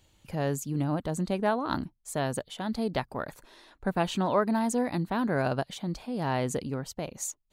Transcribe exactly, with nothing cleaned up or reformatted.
Because you know it doesn't take that long, says Shante Duckworth, professional organizer and founder of Shantai's Your Space.